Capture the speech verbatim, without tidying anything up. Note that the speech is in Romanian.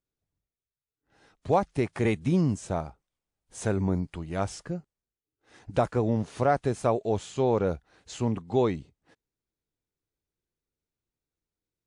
Poate credința să-l mântuiască? Dacă un frate sau o soră sunt goi